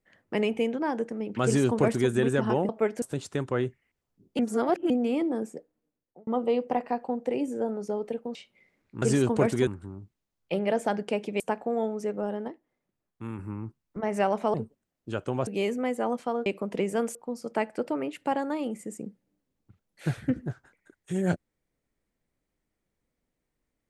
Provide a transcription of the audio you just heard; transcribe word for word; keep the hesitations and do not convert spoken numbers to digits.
Mas não entendo nada também, porque Mas eles e o conversam português deles muito é bom? rápido. Portu... Bastante tempo aí. São as meninas, uma veio pra cá com três anos, a outra com... Mas Eles e o português? conversam. Uhum. É engraçado que a que vem tá com onze agora, né? Uhum. Mas ela fala Já estão bastante. português, mas ela fala com três anos com sotaque totalmente paranaense, assim.